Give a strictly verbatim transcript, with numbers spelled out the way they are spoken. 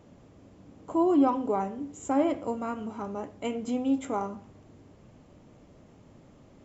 Koh Yong Guan Syed Omar Mohamed and Jimmy Chua